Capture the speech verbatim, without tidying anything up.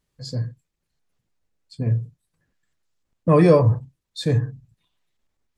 Sì, sì. No, io sì.